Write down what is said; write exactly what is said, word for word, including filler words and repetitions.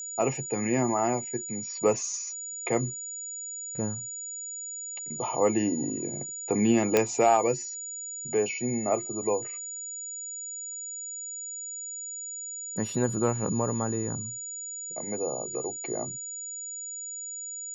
عارف التمرين معايا فتنس بس كام؟ كام؟ بحوالي تمرين اللي هي ساعة بس بعشرين ألف دولار. عشرين ألف دولار عشان أتمرن عليه يعني؟ يا عم ده زاروك يا عم.